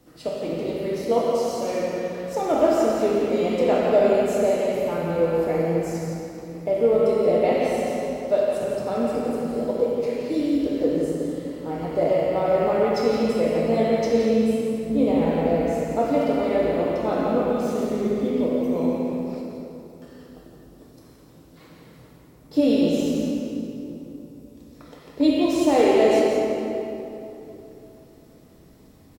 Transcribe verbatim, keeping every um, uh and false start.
shopping delivery slots, so some of us, including me, ended up going and staying with family or friends. Everyone did their best, but sometimes it was a little bit tricky because I had their, my, my routines, they had their routines, you know how it goes. I've lived on my own a long time, I'm not used to living with people anymore. Keys. People say there's